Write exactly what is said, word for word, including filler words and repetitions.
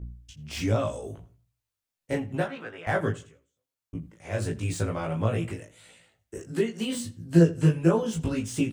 Joe, and not even the average Joe who has a decent amount of money, could, the, these the the nosebleed seats